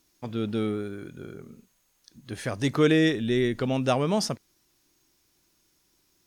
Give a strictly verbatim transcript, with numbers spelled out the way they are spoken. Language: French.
de, de, de, de faire décoller les commandes d'armement, simplement